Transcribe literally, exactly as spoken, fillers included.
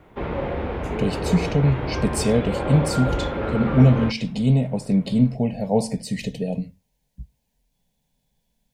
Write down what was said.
Durch Züchtung, speziell durch Inzucht, können unerwünschte Gene aus dem Genpool herausgezüchtet werden.